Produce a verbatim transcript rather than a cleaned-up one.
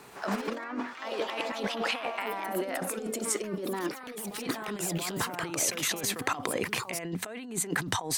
Vietnam, I, I, I look at the politics in Vietnam. Vietnam is a one-party socialist republic, and voting isn't compulsory.